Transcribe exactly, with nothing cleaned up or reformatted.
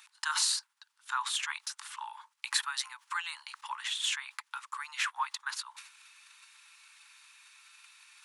The dust fell straight to the floor, exposing a brilliantly polished streak of greenish-white metal.